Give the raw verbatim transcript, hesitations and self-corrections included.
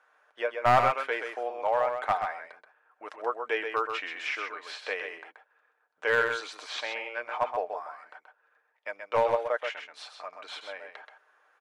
Yet not unfaithful nor unkind, with workday virtues surely stayed. Theirs is the sane and humble mind, and dull affections undismayed.